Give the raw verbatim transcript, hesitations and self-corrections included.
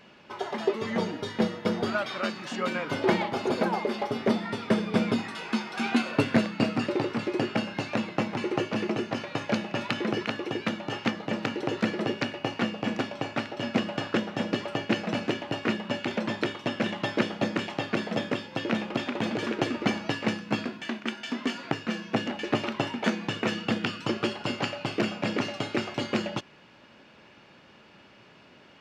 Tuyung, bola tradisional.